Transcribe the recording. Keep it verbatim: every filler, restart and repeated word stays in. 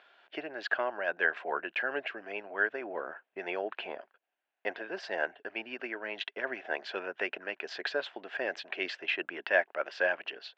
Kit and his comrade, therefore, determined to remain where they were, in the old camp, and to this end immediately arranged everything so that they could make a successful defense in case they should be attacked by the savages.